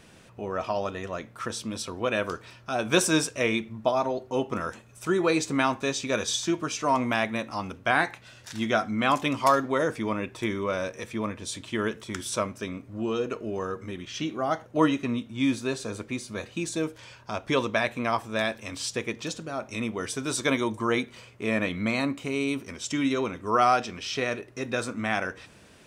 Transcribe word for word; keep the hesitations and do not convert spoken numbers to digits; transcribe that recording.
or a holiday like Christmas or whatever. Uh, this is a bottle opener. Three ways to mount this. You got a super strong magnet on the back. You got mounting hardware if you wanted to uh, if you wanted to secure it to something wood or maybe sheetrock, or you can use this as a piece of adhesive, uh, peel the backing off of that and stick it just about anywhere. So this is going to go great in a man cave, in a studio, in a garage, in a shed. It doesn't matter.